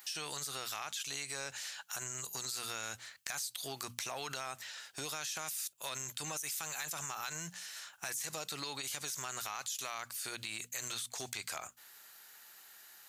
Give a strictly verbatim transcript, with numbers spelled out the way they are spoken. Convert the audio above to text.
unsere Ratschläge an unsere Gastro-Geplauder-Hörerschaft. Und Thomas, ich fange einfach mal an. Als Hepatologe, ich habe jetzt mal einen Ratschlag für die Endoskopiker.